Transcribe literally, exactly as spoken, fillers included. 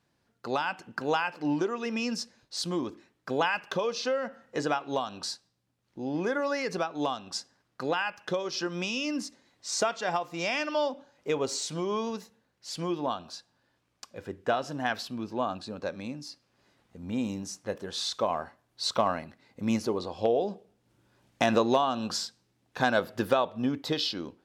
Glatt, glatt literally means smooth. Glatt kosher is about lungs. Literally, it's about lungs. Glatt kosher means such a healthy animal, it was smooth, smooth lungs. If it doesn't have smooth lungs, you know what that means? It means that there's scar, scarring. It means there was a hole, and the lungs kind of developed new tissue,